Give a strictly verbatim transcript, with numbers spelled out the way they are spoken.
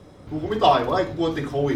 กูก็ไม่ต่อยเว้ยกูกลัวติดโควิด